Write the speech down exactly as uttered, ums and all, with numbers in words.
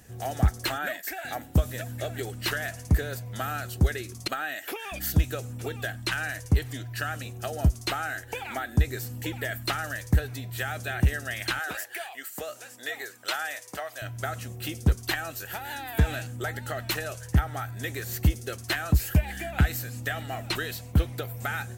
On my clients, I'm fucking up your trap, cause mine's where they buying. Sneak up with the iron, if you try me, oh I'm firing. My niggas keep that firing, cause these jobs out here ain't hiring. You fuck niggas lying, talking about you keep the pounds. Feeling like the cartel, how my niggas keep the pounds. Icing down my wrist, cooked the five,